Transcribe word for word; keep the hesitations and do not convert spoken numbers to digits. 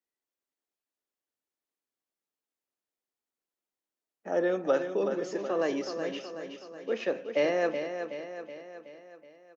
Caramba, pô, você fala isso, mas, poxa, é,